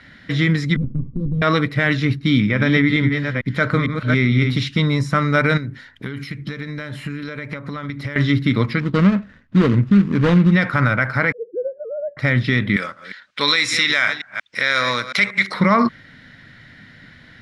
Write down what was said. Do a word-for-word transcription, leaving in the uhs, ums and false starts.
Tercihimiz gibi dayalı bir tercih değil ya da ne bileyim bir takım e, yetişkin insanların ölçütlerinden süzülerek yapılan bir tercih değil. O çocuk onu diyelim ki rengine kanarak hareket tercih ediyor. Dolayısıyla e, o tek bir kural